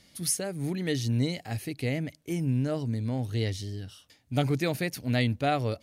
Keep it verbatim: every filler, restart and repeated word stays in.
Tout ça, vous l'imaginez, a fait quand même énormément réagir. D'un côté, en fait, on a une part